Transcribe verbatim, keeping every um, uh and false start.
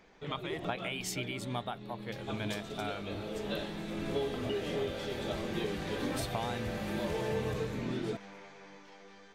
like eight C Ds in my back pocket at the minute. Um, it's fine.